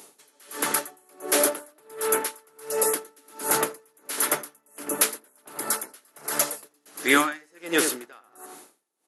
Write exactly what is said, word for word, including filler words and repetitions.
위원회 세계 뉴스입니다.